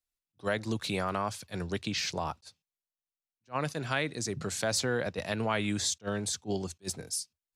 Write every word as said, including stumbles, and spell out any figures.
Greg Lukianoff, and Ricky Schlott. Jonathan Haidt is a professor at the N Y U Stern School of Business.